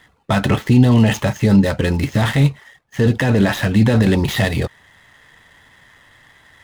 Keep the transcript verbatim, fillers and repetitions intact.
patrocina una estación de aprendizaje cerca de la salida del emisario.